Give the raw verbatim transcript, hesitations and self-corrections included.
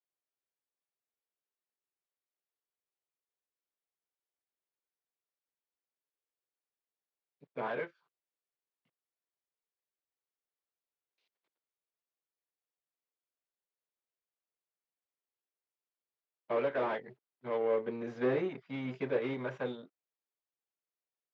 أنت عارف هاقول لك على حاجة، هو بالنسبة لي في كده إيه مثل